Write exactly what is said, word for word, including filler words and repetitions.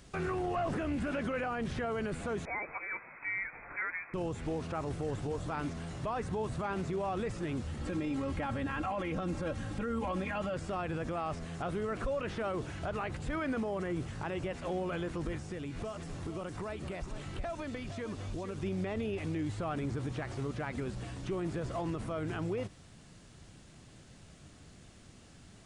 Welcome to the Gridiron Show in association with Sports Travel for sports fans. By sports fans, you are listening to me, Will Gavin, and Ollie Hunter through on the other side of the glass as we record a show at like two in the morning, and it gets all a little bit silly. But we've got a great guest. Kelvin Beecham, one of the many new signings of the Jacksonville Jaguars, joins us on the phone, and with